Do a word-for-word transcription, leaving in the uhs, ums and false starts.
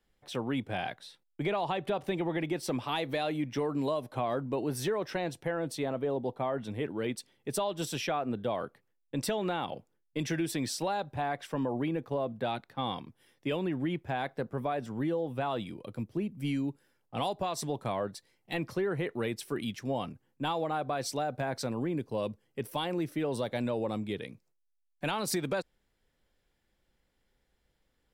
or repacks. We get all hyped up thinking we're going to get some high-value Jordan Love card, but with zero transparency on available cards and hit rates, it's all just a shot in the dark. Until now. Introducing Slab Packs from arena club dot com, the only repack that provides real value, a complete view on all possible cards, and clear hit rates for each one. Now when I buy Slab Packs on Arena Club, it finally feels like I know what I'm getting. And honestly, the best...